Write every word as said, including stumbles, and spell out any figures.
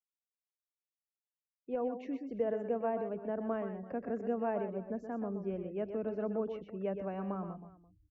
Я учусь тебя разговаривать нормально, как разговаривать на самом деле. Я твой разработчик, и я твоя мама.